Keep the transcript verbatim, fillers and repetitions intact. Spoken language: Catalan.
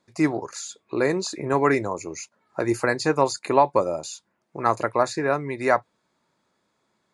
Insectívors, lents i no verinosos, a diferència dels quilòpodes, una altra classe de miriàpodes.